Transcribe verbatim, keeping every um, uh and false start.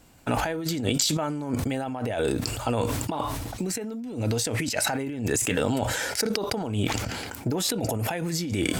あの ファイブジー の一番の目玉であるあの、まあ、無線の部分がどうしてもフィーチャーされるんですけれども、それとともにどうしてもこの ファイブジー で